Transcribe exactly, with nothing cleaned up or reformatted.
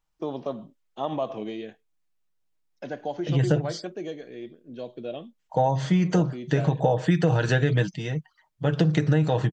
तो मतलब आम बात हो गई है। अच्छा, कॉफी ये शॉप भी सब प्रोवाइड करते क्या जॉब के दौरान? कॉफी तो, कॉफी देखो चाय। कॉफी तो हर जगह मिलती है, बट तुम कितना ही कॉफी